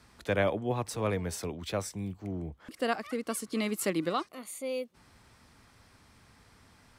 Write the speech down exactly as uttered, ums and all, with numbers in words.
které obohacovaly mysl účastníků. Která aktivita se ti nejvíce líbila? Asi